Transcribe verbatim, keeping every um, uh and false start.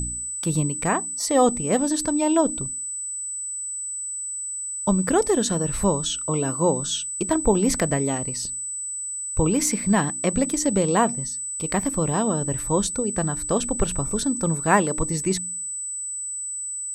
και γενικά σε ό,τι έβαζε στο μυαλό του. Ο μικρότερος αδερφός, ο Λαγός, ήταν πολύ σκανταλιάρης. Πολύ συχνά έμπλεκε σε μπελάδες και κάθε φορά ο αδερφός του ήταν αυτός που προσπαθούσε να τον βγάλει από τις δύσκολες.